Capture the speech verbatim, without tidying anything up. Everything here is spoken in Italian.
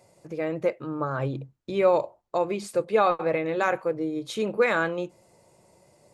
Praticamente mai. Io ho visto piovere nell'arco di cinque anni